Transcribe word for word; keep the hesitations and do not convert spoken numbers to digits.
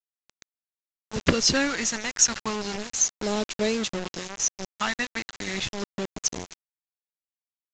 The plateau is a mix of wilderness, large range holdings, and private recreational property.